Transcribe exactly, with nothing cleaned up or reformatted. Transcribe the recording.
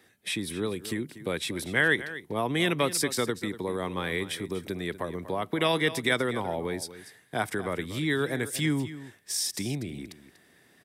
She's really cute, but she was married. Well, me and about six other people around my age who lived in the apartment block, we'd all get together in the hallways after about a year and a few steamy